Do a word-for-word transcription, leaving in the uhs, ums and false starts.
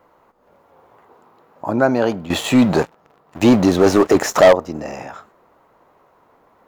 En Amérique du Sud vivent des oiseaux extraordinaires.